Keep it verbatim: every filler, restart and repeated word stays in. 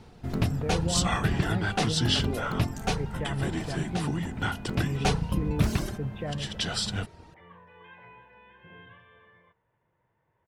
Sorry you're in that position now. I'd give anything for you not to be. You just have